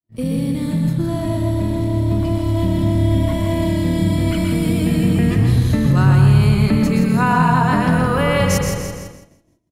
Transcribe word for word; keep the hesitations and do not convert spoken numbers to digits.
In a play, flying too high.